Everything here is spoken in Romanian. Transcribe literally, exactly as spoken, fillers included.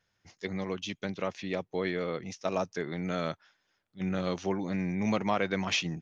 tehnologii pentru a fi apoi instalate în, în, volu- în număr mare de mașini.